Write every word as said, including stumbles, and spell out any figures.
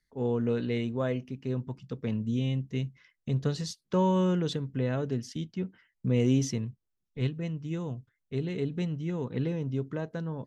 o lo, le digo a él que quede un poquito pendiente. Entonces todos los empleados del sitio me dicen, él vendió, él, él vendió, él le vendió plátano